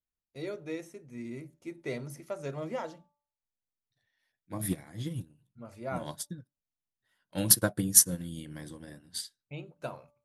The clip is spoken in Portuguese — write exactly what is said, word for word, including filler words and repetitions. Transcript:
Eu decidi que temos que fazer uma viagem. Uma viagem? Uma viagem? Nossa. Onde você tá pensando em ir, mais ou menos? Então.